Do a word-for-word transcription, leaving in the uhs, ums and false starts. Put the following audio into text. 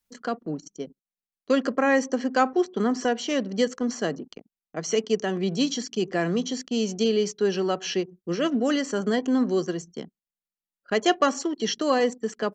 в капусте. Только про аистов и капусту нам сообщают в детском садике, а всякие там ведические, кармические изделия из той же лапши уже в более сознательном возрасте. Хотя, по сути, что аисты с капустой?